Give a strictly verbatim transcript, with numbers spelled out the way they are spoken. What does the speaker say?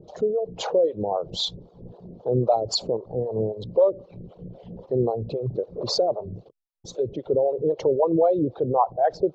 for your trademarks. And that's from Ayn Rand's book in nineteen fifty-seven. So that you could only enter one way, you could not exit